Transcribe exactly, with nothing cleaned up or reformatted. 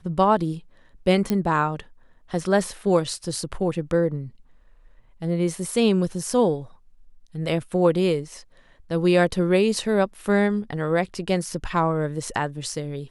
The body, bent and bowed, has less force to support a burden. And it is the same with the soul, and therefore it is that we are to raise her up firm and erect against the power of this adversary.